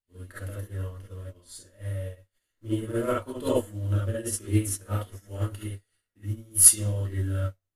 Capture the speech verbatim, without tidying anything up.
come cantante della novantanove mosse. Eh, mi, me lo raccontò, fu una bella esperienza, tra l'altro fu anche l'inizio del,